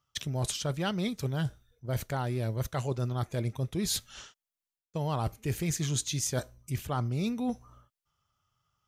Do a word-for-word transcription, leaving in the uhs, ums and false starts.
que mostra o chaveamento, né? Vai ficar aí, vai ficar rodando na tela enquanto isso. Então, olha lá, Defensa e Justiça e Flamengo.